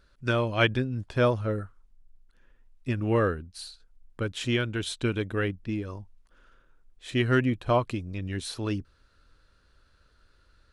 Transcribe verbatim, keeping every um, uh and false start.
No, I didn't tell her in words, but she understood a great deal. She heard you talking in your sleep.